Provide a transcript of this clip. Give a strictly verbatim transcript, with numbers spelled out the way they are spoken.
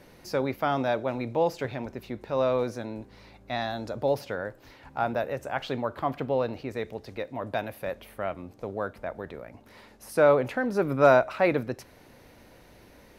So we found that when we bolster him with a few pillows and, and a bolster, um, that it's actually more comfortable and he's able to get more benefit from the work that we're doing. So in terms of the height of the